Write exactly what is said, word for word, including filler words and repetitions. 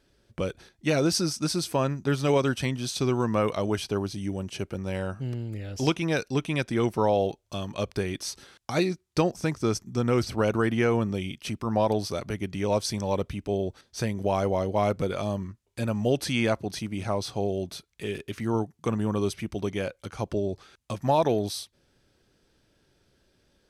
But yeah, this is this is fun. There's no other changes to the remote. I wish there was a U one chip in there. Mm, yes. Looking at looking at the overall um, updates, I don't think the the no thread radio in the cheaper models that big a deal. I've seen a lot of people saying why, why, why, but um, in a multi-Apple T V household, if you're going to be one of those people to get a couple of models,